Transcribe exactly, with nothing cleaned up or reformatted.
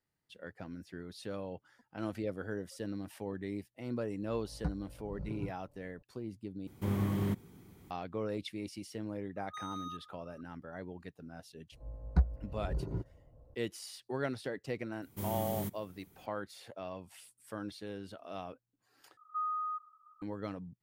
are coming through. So I don't know if you ever heard of Cinema four D. If anybody knows Cinema four D out there, please give me uh, go to H V A C simulator dot com and just call that number. I will get the message. But it's we're going to start taking on all of the parts of furnaces, uh, and we're going to